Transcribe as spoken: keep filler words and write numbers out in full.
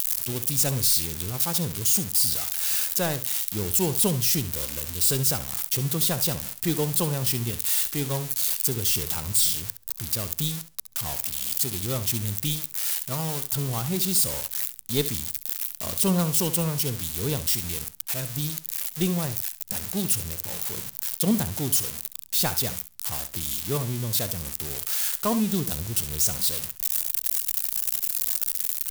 多第三个实验就是他发现很多数字啊，在有做重训的人的身上啊，全部都下降了。譬如说重量训练，譬如说这个血糖值比较低，好，比这个有氧训练低，然后藤华黑棋手也比呃重量做重量训练比有氧训练还要低。另外胆固醇的部分，总胆固醇下降，好，比有氧运动下降的多，高密度胆固醇会上升。